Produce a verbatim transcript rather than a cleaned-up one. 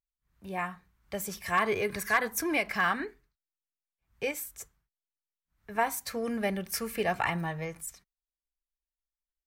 ja, dass ich gerade, das gerade zu mir kam, ist, was tun, wenn du zu viel auf einmal willst?